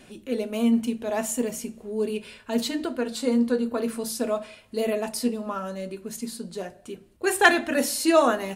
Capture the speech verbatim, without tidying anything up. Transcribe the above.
elementi per essere sicuri al cento per cento di quali fossero le relazioni umane di questi soggetti. Questa repressione